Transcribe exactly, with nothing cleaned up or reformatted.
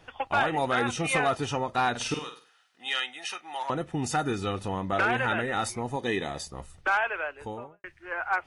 آقای مابعدی چون صحبت شما قطع شد، میانگین شد ماهانه پانصد هزار تومان برای بله همه بله. اصناف و غیر اصناف. بله بله. خب از